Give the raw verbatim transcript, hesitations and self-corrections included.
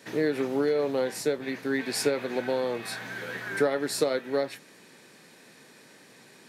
Here's a real nice seventy-three to seven Le Mans. Driver's side rush